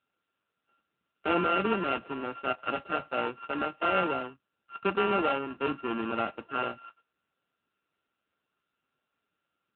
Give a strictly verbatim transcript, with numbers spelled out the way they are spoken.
Almighty imagined they sat at a cafe somewhere far away, scribbling away and daydreaming about the past.